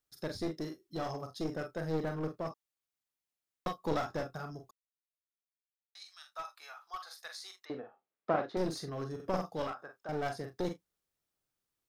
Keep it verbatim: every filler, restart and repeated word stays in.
Manchester City jauhovat siitä, että heidän oli pakko lähteä tähän mukaan. Ihmeen takia Manchester City tai Chelsea olisi pakko lähteä tällaiseen